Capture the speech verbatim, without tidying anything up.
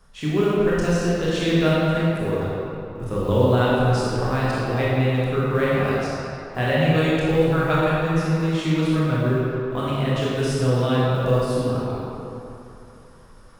She would have protested that she had done nothing for them, with a low laugh of surprise widening of her gray eyes, had anybody told her how convincingly she was remembered on the edge of the snow line above Sulaco.